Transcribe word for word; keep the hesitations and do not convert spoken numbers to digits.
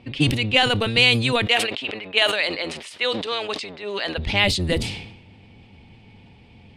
You keep it together, but man, you are definitely keeping it together and, and still doing what you do and the passion that